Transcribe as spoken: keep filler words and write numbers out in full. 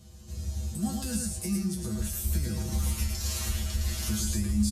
What does Edinburgh feel? Pristine